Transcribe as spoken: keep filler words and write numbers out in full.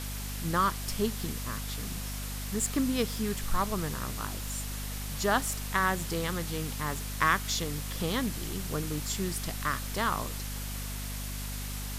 not taking actions. This can be a huge problem in our lives. Just as damaging as action can be when we choose to act out,